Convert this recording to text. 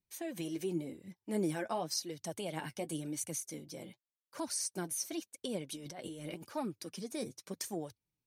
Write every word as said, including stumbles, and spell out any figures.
Därför vill vi nu, när ni har avslutat era akademiska studier, kostnadsfritt erbjuda er en kontokredit på två